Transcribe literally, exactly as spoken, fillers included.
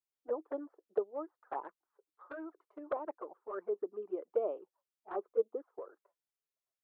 Milton's divorce tracts proved too radical for his immediate day, as did this work.